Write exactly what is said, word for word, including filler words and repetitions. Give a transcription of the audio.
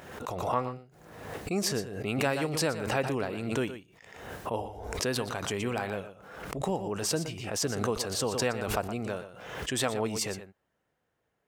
恐慌，因此你应该用这样的态度来应对。哦，这种感觉又来了，不过我的身体还是能够承受这样的反应的，就像我以前